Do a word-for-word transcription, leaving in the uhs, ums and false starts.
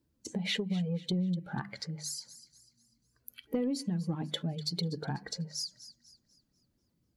special way of doing the practice. There is no right way to do the practice.